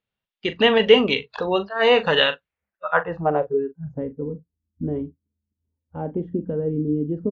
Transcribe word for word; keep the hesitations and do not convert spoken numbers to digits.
कितने में देंगे? तो बोलता है एक हजार। तो आर्टिस्ट मना कर देता है साइड पे बोल नहीं, आर्टिस्ट की कदर ही नहीं है, जिसको